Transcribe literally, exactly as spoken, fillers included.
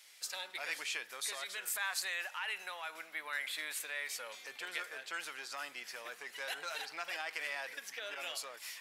Time because, I think we should. Those socks you've been are, fascinated. I didn't know I wouldn't be wearing shoes today, so in terms of that. in terms of design detail, I think that there's nothing I can add. It's good. On the socks.